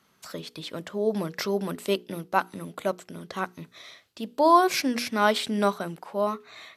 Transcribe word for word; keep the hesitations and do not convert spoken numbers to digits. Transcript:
Richtig, und toben und schoben und fickten und backen und klopften und hacken. Die Burschen schnarchten noch im Chor,